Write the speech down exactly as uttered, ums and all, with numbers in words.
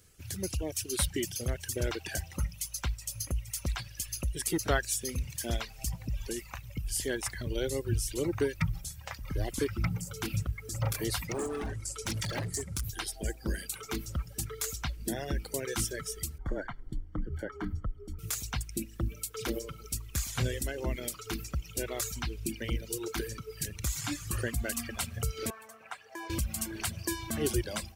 too much loss of the speed, so not too bad of a tackle. Just keep practicing. Um, but you see, I just kind of let it over just a little bit, drop it, face forward, back it, just like Miranda. Not quite as sexy, but effective. So, you know, you might want to let off from the rein a little bit and crank back in on it. Usually don't.